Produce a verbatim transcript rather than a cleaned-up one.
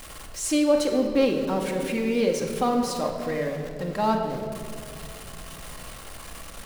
See what it will be after a few years of farm stock rearing and gardening.